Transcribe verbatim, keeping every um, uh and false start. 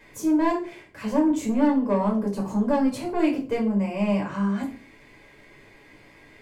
하지만 가장 중요한 건 그쵸. 건강이 최고이기 때문에 아